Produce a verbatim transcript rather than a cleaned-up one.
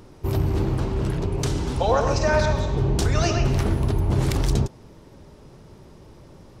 More of these assholes? Really?